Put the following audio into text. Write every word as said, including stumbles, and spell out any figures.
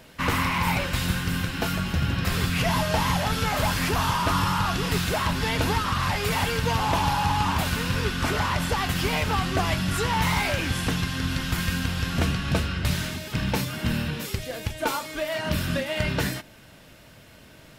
Just stop and think.